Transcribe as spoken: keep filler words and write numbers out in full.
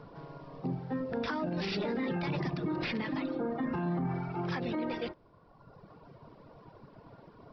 顔も知らない誰かとのつながり、壁に投げ